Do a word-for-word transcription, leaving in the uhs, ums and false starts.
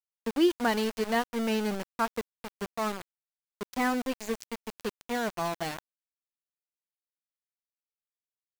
The wheat money did not remain in the pockets of the farmers. The towns existed to take care of all that.